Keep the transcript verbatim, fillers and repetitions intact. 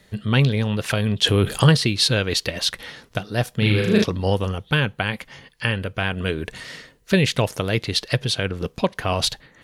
mainly on the phone to an I C service desk that left me with little more than a bad back and a bad mood. Finished off the latest episode of the podcast